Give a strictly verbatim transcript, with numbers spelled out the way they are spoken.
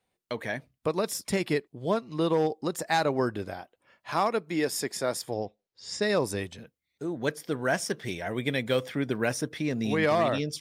Okay. But let's take it one little, let's add a word to that. How to be a successful sales agent. Ooh, what's the recipe? Are we going to go through the recipe and the we ingredients are.